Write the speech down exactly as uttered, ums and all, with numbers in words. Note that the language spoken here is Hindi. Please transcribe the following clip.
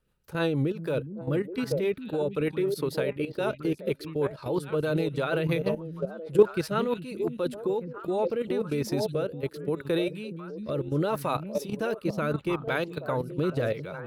संस्थाएं मिलकर मल्टी स्टेट कोऑपरेटिव सोसाइटी का एक एक्सपोर्ट हाउस बनाने जा रहे हैं, जो किसानों की उपज को कोऑपरेटिव बेसिस पर एक्सपोर्ट करेगी और मुनाफा सीधा किसान के बैंक अकाउंट में जाएगा।